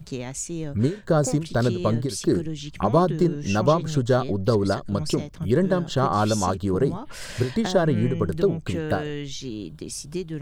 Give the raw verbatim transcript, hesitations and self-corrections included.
மீர் காசிம் தனது பங்கிற்கு அவாத்தின் நவாப் ஷுஜா உத்தௌலா மற்றும் இரண்டாம் ஷா ஆலம் ஆகியோரை பிரிட்டிஷாரை ஈடுபடுத்த ஊக்குவித்தார்.